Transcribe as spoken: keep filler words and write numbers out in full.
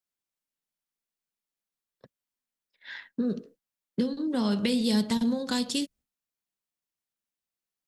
Ừ, đúng rồi, bây giờ tao muốn coi chiếc